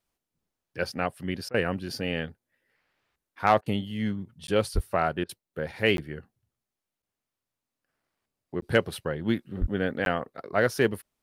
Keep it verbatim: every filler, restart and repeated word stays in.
That's not for me to say. I'm just saying, how can you justify this behavior with pepper spray? We, we now, like I said before,